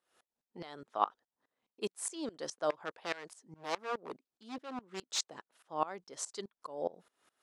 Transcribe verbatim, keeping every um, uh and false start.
Nan thought. It seemed as though her parents never would even reach that far distant goal.